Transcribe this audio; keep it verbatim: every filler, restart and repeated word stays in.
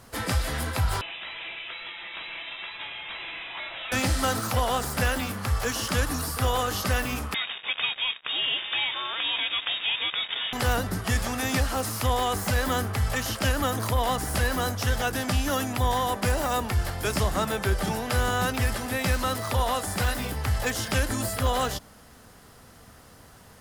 من خواستنی عشق دوست داشتنی یه دونه یه حساس من عشق من خواست من چقدر میایم ما به هم بذار همه بدونن یه دونه یه من خواستنی عشق دوست داشت